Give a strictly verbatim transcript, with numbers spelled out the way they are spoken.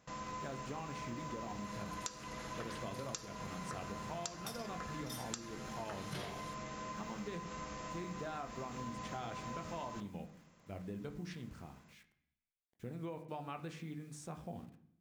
که از جان شیرین گران می‌کنند. فرستاده را گردانم سرد و خار، ندارم پی و مالوی کار را. همان به که این درد را نیز چشم بخوابیم و بر دل بپوشیم خشم. چنین گفت با مرد شیرین سخن،